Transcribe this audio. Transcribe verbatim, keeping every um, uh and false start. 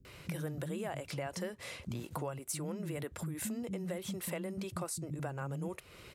Grin-Brea erklärte, die Koalition werde prüfen, in welchen Fällen die Kostenübernahme notwendig